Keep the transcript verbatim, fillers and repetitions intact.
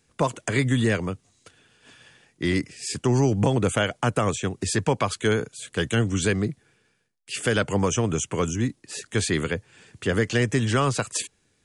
porte régulièrement. Et c'est toujours bon de faire attention. Et c'est pas parce que c'est quelqu'un que vous aimez qui fait la promotion de ce produit que c'est vrai. Puis avec l'intelligence artificielle,